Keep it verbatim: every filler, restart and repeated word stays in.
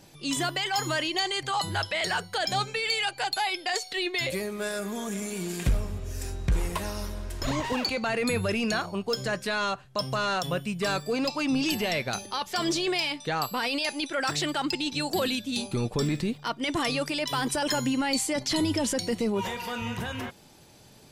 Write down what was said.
Isabel और वरीना ने तो अपना पहला कदम भी नहीं रखा था इंडस्ट्री में। कि मैं हूँ हीरो तेरा। तू उनके बारे में वरी ना, उनको चाचा पापा भतीजा कोई ना कोई मिल ही जाएगा। आप समझी मैं क्या? भाई ने अपनी प्रोडक्शन कंपनी क्यों खोली थी? क्यों खोली थी? अपने भाइयों के लिए पाँच साल का बीमा इससे अच्छा नहीं कर सकते थे वो?